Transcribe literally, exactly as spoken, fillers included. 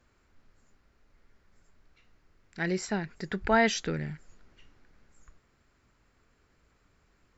алиса ты тупая что ли